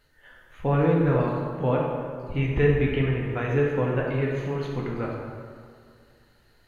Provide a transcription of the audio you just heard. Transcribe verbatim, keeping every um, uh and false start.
Following the war, he then became an advisor for the Air Force photographer.